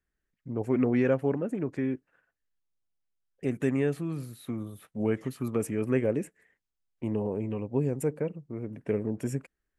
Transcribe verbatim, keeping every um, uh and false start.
No fue, no hubiera forma, sino que él tenía sus, sus huecos, sus vacíos legales y no, y no lo podían sacar. O sea, literalmente se